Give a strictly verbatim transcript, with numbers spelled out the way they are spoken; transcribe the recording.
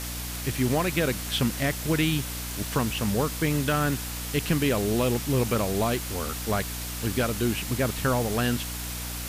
if you want to get a, some equity from some work being done, it can be a little little bit of light work. Like we've got to do, we got to tear all the lens